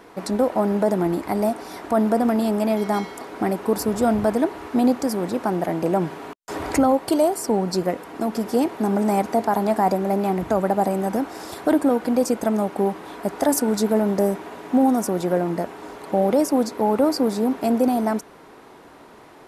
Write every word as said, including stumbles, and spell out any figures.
ഒൻപത് മണി അല്ലേ? അപ്പോൾ ഒൻപത് മണി എങ്ങനെ എഴുതാം? മണിക്കൂർ സൂചി ഒൻപതിലും മിനിറ്റ് സൂചി പന്ത്രണ്ടിലും. ക്ലോക്കിലെ സൂചികൾ നോക്കിക്കേ, നമ്മൾ നേരത്തെ പറഞ്ഞ കാര്യങ്ങൾ തന്നെയാണ് കേട്ടോ ഇവിടെ പറയുന്നത്. ഒരു ക്ലോക്കിൻ്റെ ചിത്രം നോക്കൂ. എത്ര സൂചികളുണ്ട്? മൂന്ന് സൂചികളുണ്ട്. ഓരോ സൂചി ഓരോ സൂചിയും എന്തിനെല്ലാം